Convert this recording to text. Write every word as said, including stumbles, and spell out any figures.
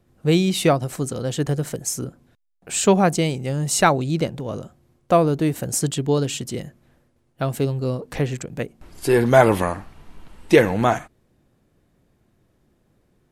唯一需要他负责的是他的粉丝。说话间已经下午一点多了，到了对粉丝直播的时间，然后飞龙哥开始准备。这是麦克风，电容麦。